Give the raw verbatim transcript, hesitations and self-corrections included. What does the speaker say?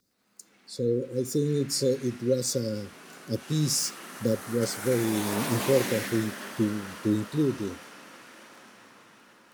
So I think it's uh, it was a, a piece that was very important to, to, to include.